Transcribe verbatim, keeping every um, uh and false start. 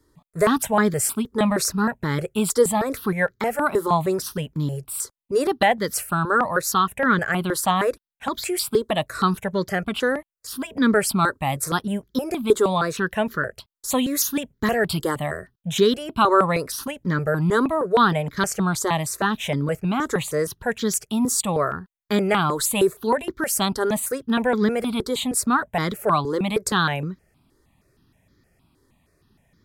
That's why the Sleep Number Smart Bed is designed for your ever-evolving sleep needs. Need a bed that's firmer or softer on either side? Helps you sleep at a comfortable temperature? Sleep Number Smart Beds let you individualize your comfort, so you sleep better together. J D Power ranks Sleep Number number one in customer satisfaction with mattresses purchased in-store. And now save forty percent on the Sleep Number Limited Edition Smart Bed for a limited time.